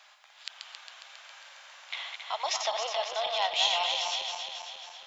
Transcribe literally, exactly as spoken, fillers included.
А мы с тобой давно не общались.